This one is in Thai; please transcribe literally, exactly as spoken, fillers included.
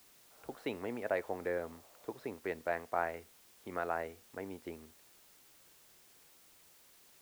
ทุกสิ่งไม่มีอะไรคงเดิมทุกสิ่งเปลี่ยนแปลงไปหิมาลัยไม่มีจริง